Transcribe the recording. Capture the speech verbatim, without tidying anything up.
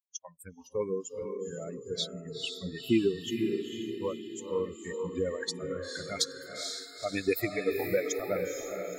los conocemos todos, pero hay tres fallecidos, bueno, todo lo que conlleva esta catástrofe. También decir que los bomberos también